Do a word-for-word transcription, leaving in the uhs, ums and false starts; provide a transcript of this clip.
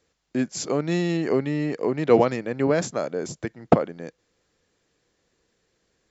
it's only only only the one in N U S lah that's taking part in it